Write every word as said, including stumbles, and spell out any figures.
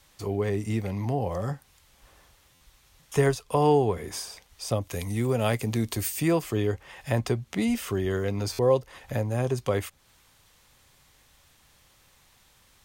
away even more, there's always something you and I can do to feel freer and to be freer in this world, and that is by